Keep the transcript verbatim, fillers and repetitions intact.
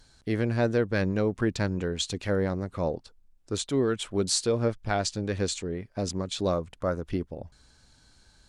Even had there been no pretenders to carry on the cult, the Stuarts would still have passed into history as much loved by the people.